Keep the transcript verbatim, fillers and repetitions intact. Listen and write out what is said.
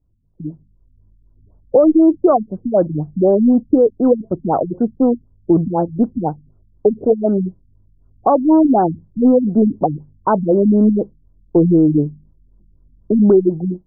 Onye isi ọtụtụ ọdịda na-enwe ike iwepụta ọtụtụ ụda dịka okwu ọnụ. Ọ bụrụ na ihe dị mkpa abanye n'ime ohere ịgba egwu.